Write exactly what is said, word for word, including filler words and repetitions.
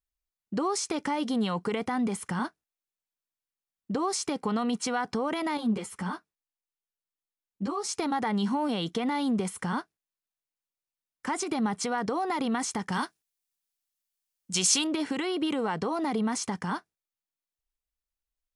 どうして会議に遅れたんですか？どうしてこの道は通れないんですか？どうしてまだ日本へ行けないんですか？火事で街はどうなりましたか？地震で古いビルはどうなりましたか？